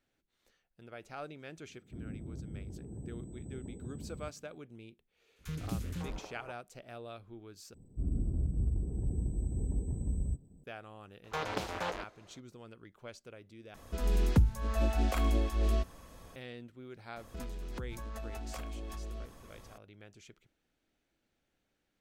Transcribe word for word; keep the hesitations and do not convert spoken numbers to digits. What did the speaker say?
And the Vitality Mentorship community was amazing. There would, we, there would be groups of us that would meet. Um, and big shout out to Ella, who was that on and that happened. She was the one that requested I do that. And we would have these great, great sessions, the, the Vitality Mentorship community.